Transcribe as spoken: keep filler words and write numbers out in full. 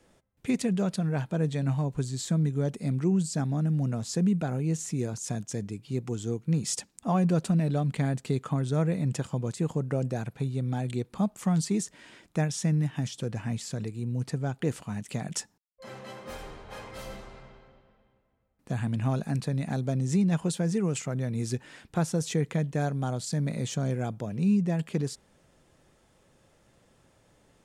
پیتر داتون رهبر جناح اپوزیسیون میگوید امروز زمان مناسبی برای سیاست زدگی بزرگ نیست. آقای داتون اعلام کرد که کارزار انتخاباتی خود را در پی مرگ پاپ فرانسیس در سن هشتاد و هشت سالگی متوقف خواهد کرد. در همین حال انتونی البنیزی نخست وزیر استرالیا نیز پس از شرکت در مراسم عشای ربانی در کلیسا